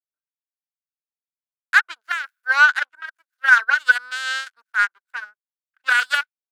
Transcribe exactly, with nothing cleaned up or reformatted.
Abidjan frɛ adwuma titiri a wɔyɛ ne ntaadetɔn, hweaeɛ.